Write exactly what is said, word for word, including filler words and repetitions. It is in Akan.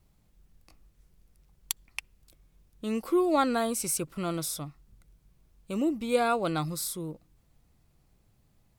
Nkuruwa nan sisi pono no so. Emu biara wɔ n'ahosuo.